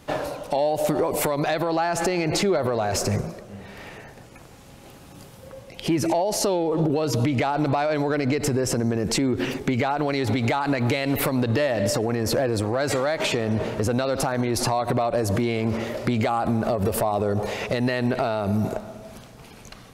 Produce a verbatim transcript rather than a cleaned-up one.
all through, from everlasting and to everlasting. He's also was begotten by, and we're going to get to this in a minute too, begotten when he was begotten again from the dead. So when his, at his resurrection is another time he is talked about as being begotten of the Father. And then um,